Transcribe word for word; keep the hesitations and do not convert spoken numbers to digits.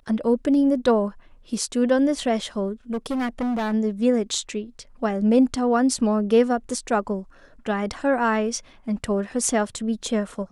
and opening the door, he stood on the threshold, looking up and down the village street, while Minta once more gave up the struggle, dried her eyes, and told herself to be cheerful.